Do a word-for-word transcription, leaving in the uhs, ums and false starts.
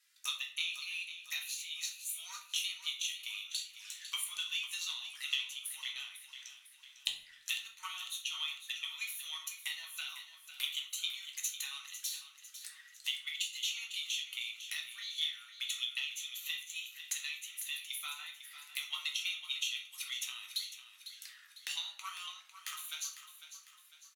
of the A A F C's four championship games before the league dissolved in nineteen forty-nine. Then the Browns joined the newly formed N F L and continued its dominance. They reached the championship game every year between nineteen fifty to nineteen fifty-five and won the championship three times. Paul Brown professed